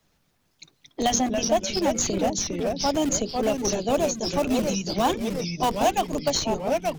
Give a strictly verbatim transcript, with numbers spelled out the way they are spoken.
Les entitats financeres poden ser col·laboradores de forma individual o per agrupació.